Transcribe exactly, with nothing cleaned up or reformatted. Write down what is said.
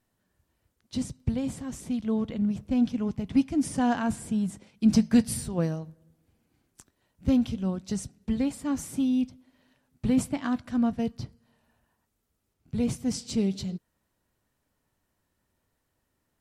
Just bless our seed, Lord, and we thank you, Lord, that we can sow our seeds into good soil. Thank you, Lord. Just bless our seed, bless the outcome of it, bless this church, and